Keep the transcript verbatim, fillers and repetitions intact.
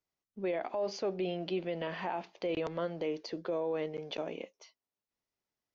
We are also being given a half day on Monday to go and enjoy it.